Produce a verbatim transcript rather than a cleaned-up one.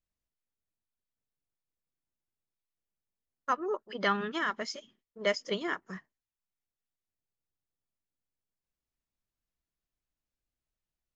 Kamu bidangnya apa sih? Industrinya apa?